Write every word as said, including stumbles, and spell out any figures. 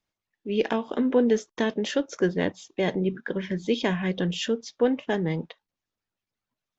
Wie auch im Bundesdatenschutzgesetz werden die Begriffe Sicherheit und Schutz bunt vermengt.